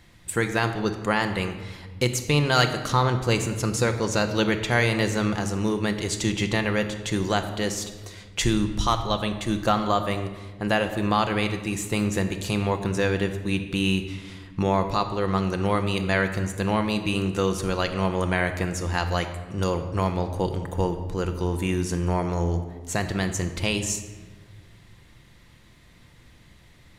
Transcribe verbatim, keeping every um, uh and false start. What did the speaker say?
For example, with branding, it's been like a commonplace in some circles that libertarianism as a movement is too degenerate, too leftist, too pot-loving, too gun-loving, and that if we moderated these things and became more conservative, we'd be more popular among the normie Americans. The normie being those who are like normal Americans who have like no normal quote-unquote political views and normal sentiments and tastes.